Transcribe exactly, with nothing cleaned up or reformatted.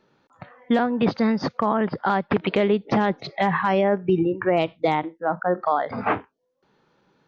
Long-distance calls are typically charged a higher billing rate than local calls.